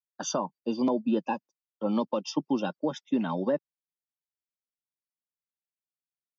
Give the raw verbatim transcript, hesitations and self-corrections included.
Açò és una obvietat, però no pot suposar qüestionar obert